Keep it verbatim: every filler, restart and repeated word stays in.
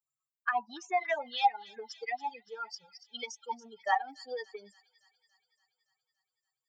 Allí se reunieron los tres religiosos y les comunicaron su detención.